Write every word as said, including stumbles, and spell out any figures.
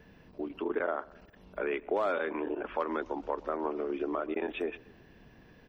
cultura adecuada en la forma de comportarnos los villamarienses